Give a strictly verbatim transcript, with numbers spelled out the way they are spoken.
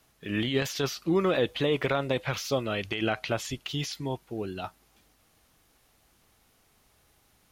Li estas unu el plej grandaj personoj de la klasikismo pola.